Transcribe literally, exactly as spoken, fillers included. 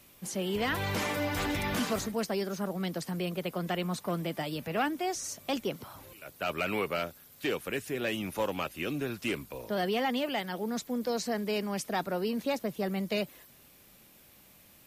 enseguida. Y por supuesto hay otros argumentos también que te contaremos con detalle. Pero antes, el tiempo. La tabla nueva te ofrece la información del tiempo. Todavía la niebla en algunos puntos de nuestra provincia, especialmente